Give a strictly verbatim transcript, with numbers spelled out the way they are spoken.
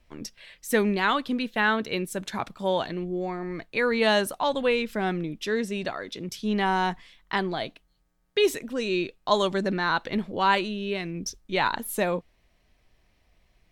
So now it can be found in subtropical and warm areas all the way from New Jersey to Argentina and like basically all over the map in Hawaii. And yeah, so